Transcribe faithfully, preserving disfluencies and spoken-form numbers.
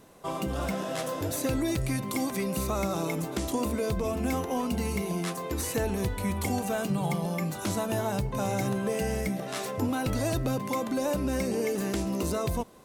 Celui qui trouve une femme trouve le bonheur, on dit. Celle qui trouve un homme, ça m'a parlé. Malgré mes problèmes, nous avons